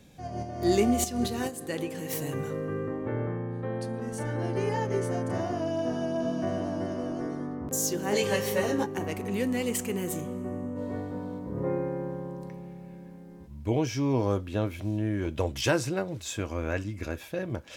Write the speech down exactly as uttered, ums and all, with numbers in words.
L'émission jazz d'Aligre F M. Tous les samedis à dix-sept heures. Sur Aligre F M avec Lionel Eskenazi. Bonjour, bienvenue dans Jazzland sur Aligre F M.